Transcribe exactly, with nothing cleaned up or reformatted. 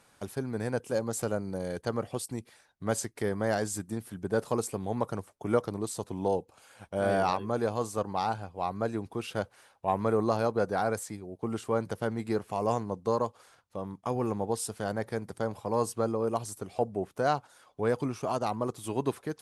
الفيلم من هنا تلاقي مثلا آه، تامر حسني ماسك آه، مي عز الدين في البداية خالص لما هم كانوا في الكلية كانوا لسه طلاب. آه، ايوه ايوه. عمال يهزر معاها وعمال ينكشها وعمال يقول لها يا ابيض يا عرسي، وكل شوية انت فاهم يجي يرفع لها النضارة. فأول لما بص في عينيها كده انت فاهم خلاص بقى اللي هو إيه لحظة الحب وبتاع. وهي كل شوية قاعدة عمالة تزغده في كتفه.